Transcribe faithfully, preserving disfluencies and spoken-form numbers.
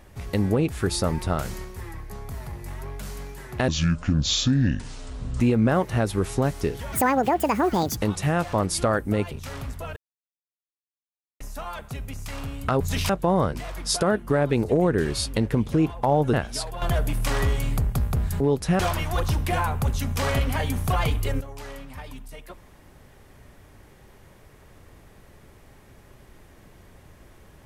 and wait for some time. As you can see, the amount has reflected. So I will go to the homepage and tap on Start Making. I will tap on Start Grabbing Orders and complete all the tasks. We'll tap. Tell me what you got, what you bring, how you fight in the ring, how you take a